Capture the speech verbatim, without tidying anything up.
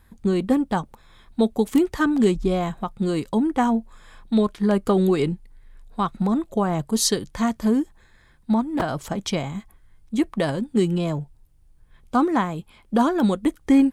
người đơn độc, một cuộc viếng thăm người già hoặc người ốm đau, một lời cầu nguyện, hoặc món quà của sự tha thứ, món nợ phải trả, giúp đỡ người nghèo. Tóm lại, đó là một đức tin